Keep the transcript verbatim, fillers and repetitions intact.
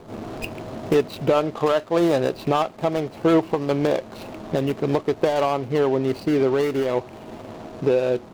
it's done correctly and it's not coming through from the mix. And you can look at that on here when you see the radio. The